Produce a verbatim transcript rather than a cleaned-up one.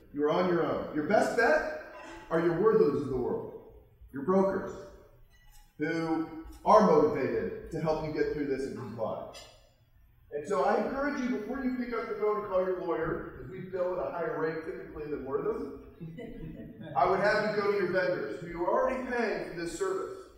You're on your own. Your best bet are your Worthos of the world, your brokers, who are motivated to help you get through this and comply. And so I encourage you, before you pick up the phone and call your lawyer, because we bill at a higher rate typically than Worthos, I would have you go to your vendors who are already paying for this service.